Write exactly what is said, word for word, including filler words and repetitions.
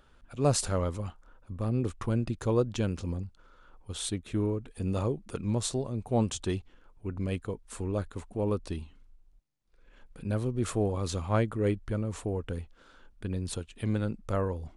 At last, however, a band of twenty coloured gentlemen was secured in the hope that muscle and quantity would make up for lack of quality. But never before has a high-grade pianoforte been in such imminent peril.